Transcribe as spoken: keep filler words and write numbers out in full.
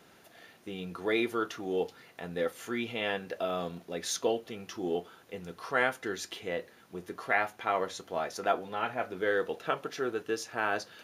the engraver tool and their freehand um, like sculpting tool in the crafter's kit with the craft power supply. So that will not have the variable temperature that this has,